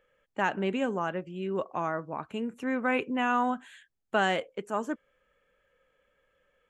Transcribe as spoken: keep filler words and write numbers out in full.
that maybe a lot of you are walking through right now, but it's also